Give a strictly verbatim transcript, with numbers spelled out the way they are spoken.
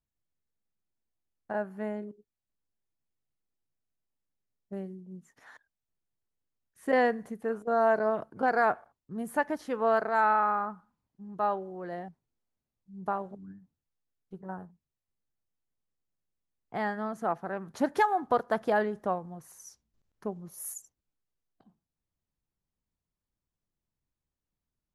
È bell- bellissimo. Senti, tesoro, guarda, mi sa che ci vorrà un baule, un baule. Gigante. Eh, non lo so, faremo... cerchiamo un portachiavi Thomas. Thomas.